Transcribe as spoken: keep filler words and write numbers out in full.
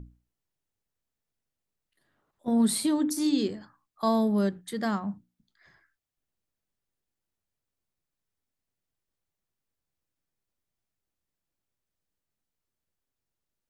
哦，《西游记》哦，我知道。